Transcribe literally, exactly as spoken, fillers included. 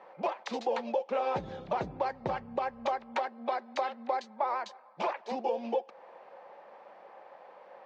Bad to bumbo clot. Bad, bad, bad, bad, bad, bad, bad, bad, bad, bad. Bad to bumbo.